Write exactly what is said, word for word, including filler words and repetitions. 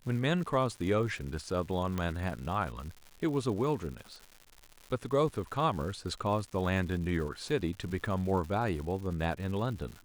When men crossed the ocean to settle on Manhattan Island, it was a wilderness. But the growth of commerce has caused the land in New York City to become more valuable than that in London.